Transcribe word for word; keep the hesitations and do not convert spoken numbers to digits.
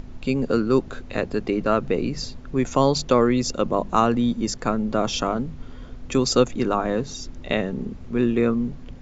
Taking a look at the database, we found stories about Ali Iskandar Shah, Joseph Elias, and William